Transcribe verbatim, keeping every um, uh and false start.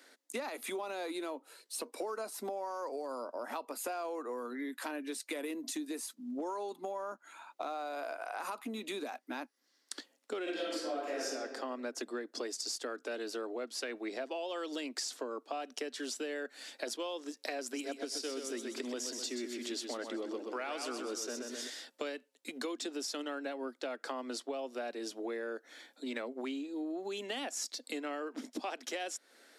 yeah, if you want to, you know, support us more or or help us out or you kind of just get into this world more, uh, how can you do that, Matt? Go to junks podcast dot com. That's a great place to start. That is our website. We have all our links for our podcatchers there, as well as the, the episodes, episodes that you can, can listen, listen to if you just want to do a little browser, browser listen. listen. But go to the sonar network dot com as well. That is where, you know, we we nest in our podcast.